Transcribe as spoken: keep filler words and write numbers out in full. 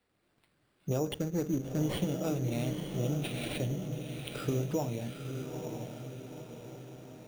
辽天鹤第三庆二年壬辰科状元。